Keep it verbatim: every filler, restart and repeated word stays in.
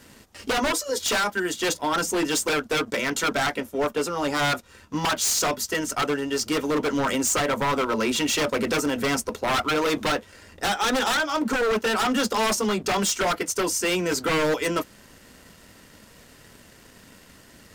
Yeah, most of this chapter is just, honestly, just their, their banter back and forth. Doesn't really have much substance other than just give a little bit more insight of all their relationship. Like, it doesn't advance the plot, really. But, I mean, I'm, I'm cool with it. I'm just awesomely dumbstruck at still seeing this girl in the